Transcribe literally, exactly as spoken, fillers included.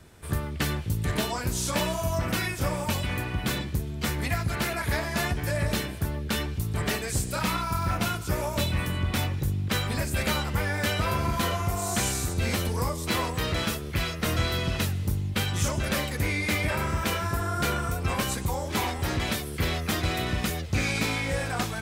Como el sol brilló, mirando entre la gente, también estaba yo. Miles de caramelos y tu rostro, y yo que te quería, no sé cómo.